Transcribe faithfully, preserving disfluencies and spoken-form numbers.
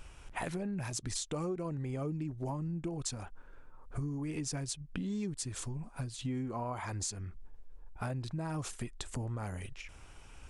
Heaven has bestowed on me only one daughter, who is as beautiful as you are handsome, and now fit for marriage.